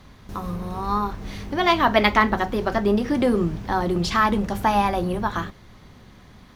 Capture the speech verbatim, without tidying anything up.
อ๋อไม่เป็นไรค่ะเป็นอาการปกติปกตินี่คือดื่มเอ่อดื่มชาดื่มกาแฟอะไรอย่างงี้หรือเปล่าคะ